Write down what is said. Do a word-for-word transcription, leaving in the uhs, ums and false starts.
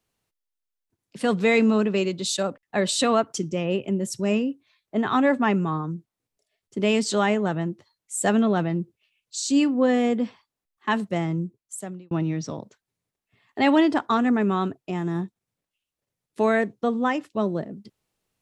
I feel very motivated to show up or show up today in this way in honor of my mom. Today is July eleventh, seven eleven. She would have been seventy-one years old. And I wanted to honor my mom, Anna, for the life well lived